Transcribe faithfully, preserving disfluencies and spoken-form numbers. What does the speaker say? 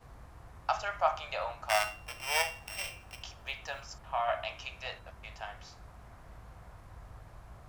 After parking their own car, the duo hit the victim's car and kicked it a few times.